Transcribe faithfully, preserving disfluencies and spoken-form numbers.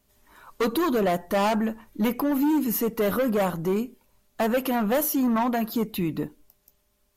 Autour de la table, les convives s'étaient regardés, avec un vacillement d'inquiétude.